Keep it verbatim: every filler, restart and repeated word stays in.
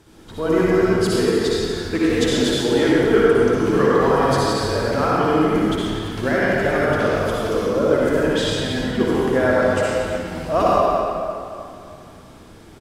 Plenty of living space. The kitchen is fully equipped with newer appliances that have not been used. Granite countertops with a leather finish and beautiful cabinetry. Up